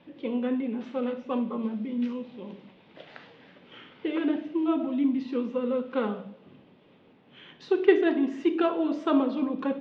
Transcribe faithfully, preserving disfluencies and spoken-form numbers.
Kengandi na sala samba mabinyoso. Eyo na singa bolimbi si ozalaka. Soki eza nisika o sama zoluka